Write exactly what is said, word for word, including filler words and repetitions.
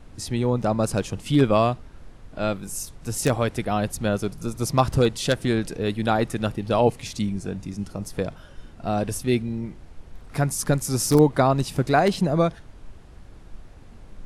Millionen damals halt schon viel war. Äh, das, das ist ja heute gar nichts mehr. Also das, das macht heute Sheffield äh, United, nachdem sie aufgestiegen sind, diesen Transfer. Äh, deswegen kannst, kannst du das so gar nicht vergleichen, aber